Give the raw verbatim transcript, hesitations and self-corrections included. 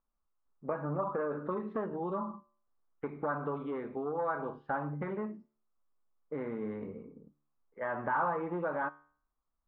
Bueno, no creo, estoy seguro que cuando llegó a Los Ángeles, eh, andaba ahí divagando